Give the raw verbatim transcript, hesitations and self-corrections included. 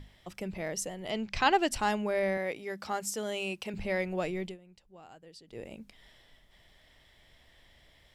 of comparison and kind of a time where you're constantly comparing what you're doing to what others are doing.